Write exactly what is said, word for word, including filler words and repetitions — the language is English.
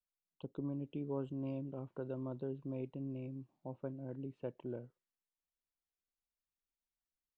The community was named after the mother's maiden name of an early settler.